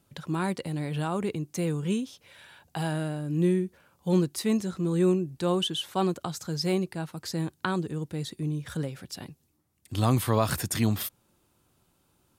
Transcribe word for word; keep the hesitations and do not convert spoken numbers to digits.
maart en er zouden in theorie uh, nu honderdtwintig miljoen doses van het AstraZeneca-vaccin aan de Europese Unie geleverd zijn. Het lang verwachte triomf